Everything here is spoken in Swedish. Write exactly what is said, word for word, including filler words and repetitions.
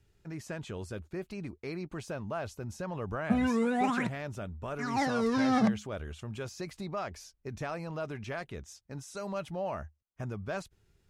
And essentials at fifty to eighty percent less than similar brands. Get your hands on buttery soft cashmere sweaters from just sixty bucks, Italian leather jackets, and so much more. And the best